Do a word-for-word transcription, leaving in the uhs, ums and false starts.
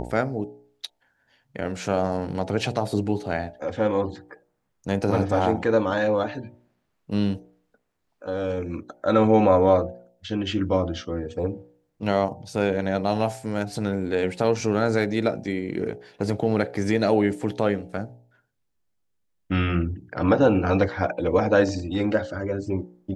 فاهم و... يعني مش ه- ما اعتقدش هتعرف تظبطها يعني. فاهم قصدك. ان انت ما انا فعشان هت... كده معايا واحد. امم. آم، انا وهو مع بعض عشان نشيل بعض شويه، فاهم. اه بس يعني انا اعرف مثلا اللي بيشتغلوا شغلانه زي دي، لا دي لازم يكونوا مركزين قوي فول تايم، فاهم. امم عامه عندك حق، لو واحد عايز ينجح في حاجه لازم